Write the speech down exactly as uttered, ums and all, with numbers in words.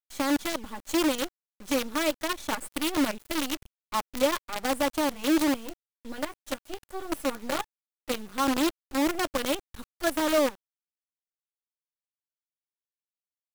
श्यामच्या भाचीने जेव्हा एका शास्त्रीय मैफिलीत आपल्या आवाजाच्या रेंजने मला चकित करून सोडलं तेव्हा मी पूर्णपणे थक्क झालो.